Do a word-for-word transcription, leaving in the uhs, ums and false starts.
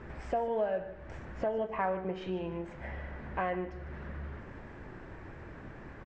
solar, solar-powered machines, and